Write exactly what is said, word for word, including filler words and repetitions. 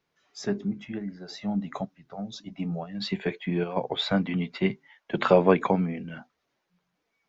Cette mutualisation des compétences et des moyens s'effectuera au sein d'unités de travail communes.